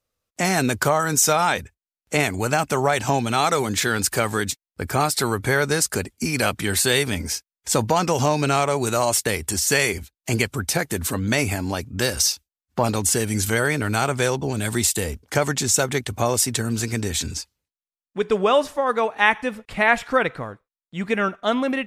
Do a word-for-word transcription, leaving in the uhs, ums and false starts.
And the car inside. And without the right home and auto insurance coverage, the cost to repair this could eat up your savings. So bundle home and auto with Allstate to save and get protected from mayhem like this. Bundled savings variant are not available in every state. Coverage is subject to policy terms and conditions. With the Wells Fargo Active Cash Credit Card, you can earn unlimited